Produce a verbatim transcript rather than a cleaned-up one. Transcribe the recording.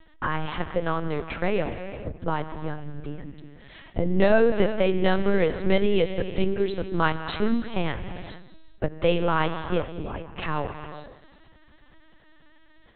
"I have been on their trail," replied the young Indian, "and know that they number as many as the fingers of my two hands, but they lie hid like cowards."